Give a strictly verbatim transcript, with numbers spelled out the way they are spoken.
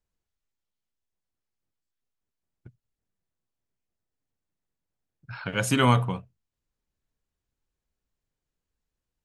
غسيل ومكوى.